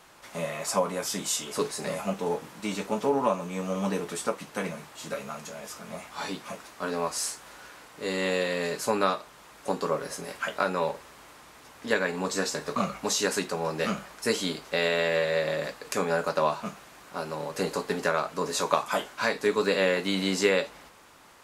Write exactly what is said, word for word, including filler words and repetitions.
えー、触りやすいし、そうですね、えー、本当 ディージェー コントローラーの入門モデルとしてはぴったりのいちだいなんじゃないですかね。はい、はい、ありがとうございます。えー、そんなコントローラーですね、はい、あの野外に持ち出したりとかもしやすいと思うんで、うん、ぜひ、えー、興味のある方は、うん、あの手に取ってみたらどうでしょうか。はい、はい、ということで、えー、ディーディージェー